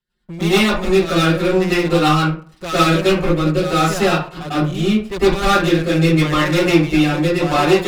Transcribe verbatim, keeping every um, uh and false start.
मैं अपने कार्यक्रम के दौरान कार्यक्रम प्रबंधक आसिया अगी ते हाजिर करने निमाने दे इंतजामे दे बारे